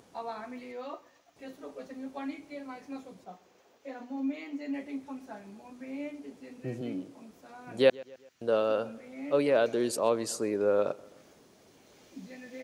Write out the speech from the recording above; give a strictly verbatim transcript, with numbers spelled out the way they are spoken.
अब हामीले यो तेस्रो क्वेसन यो पनि टेन मार्क्समा सोध्छ हेर moment जेनरेटिङ function moment जेनरेटिङ function yeah the oh yeah there's obviously the